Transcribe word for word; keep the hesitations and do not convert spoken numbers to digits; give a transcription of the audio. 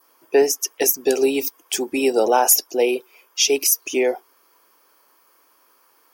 This is believed to be the last play Shakespeare